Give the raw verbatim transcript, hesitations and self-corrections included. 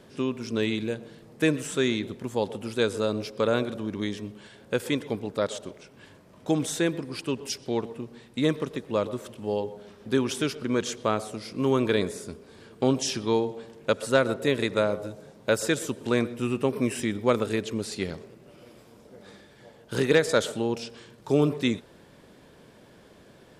estudos na ilha, tendo saído por volta dos dez anos para Angra do Heroísmo, a fim de completar estudos. Como sempre gostou de desporto e, em particular, do futebol, deu os seus primeiros passos no Angrense, onde chegou, apesar da tenra idade, a ser suplente do tão conhecido guarda-redes Maciel. Regressa às Flores com o antigo